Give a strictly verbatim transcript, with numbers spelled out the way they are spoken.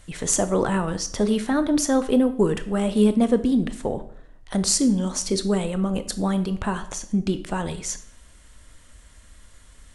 for several hours till he found himself in a wood where he had never been before, and soon lost his way among its winding paths and deep valleys.